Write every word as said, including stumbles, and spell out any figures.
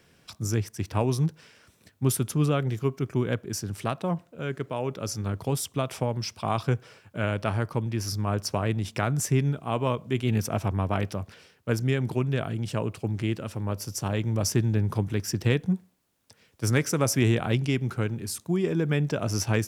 achtundsechzigtausend. Ich muss dazu sagen, die CryptoGlue-App ist in Flutter äh, gebaut, also in einer Cross-Plattform-Sprache. Äh, daher kommt dieses Mal zwei nicht ganz hin, aber wir gehen jetzt einfach mal weiter. Weil es mir im Grunde eigentlich auch darum geht, einfach mal zu zeigen, was sind denn Komplexitäten. Das nächste, was wir hier eingeben können, ist G U I-Elemente. Also das heißt,